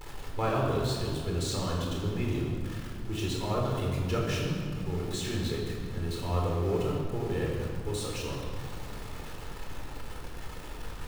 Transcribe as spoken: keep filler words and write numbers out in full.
By others, it has been assigned to the medium, which is either in conjunction or extrinsic, and is either water or air or such like.